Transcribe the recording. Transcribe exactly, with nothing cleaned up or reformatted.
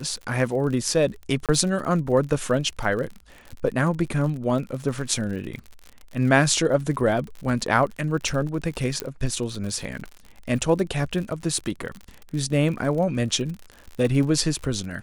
I have already said, a prisoner on board the French pirate, but now become one of the fraternity. And master of the Grab went out and returned with a case of pistols in his hand, and told the captain of the Speaker, whose name I won't mention, that he was his prisoner.